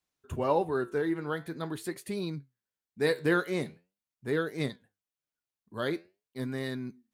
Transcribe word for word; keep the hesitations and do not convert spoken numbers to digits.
twelve, or if they're even ranked at number sixteen, they're, they're in. They're in, right? And then